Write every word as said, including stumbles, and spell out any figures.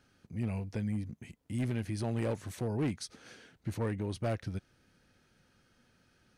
you know, then he, he even if he's only out for four weeks before he goes back to the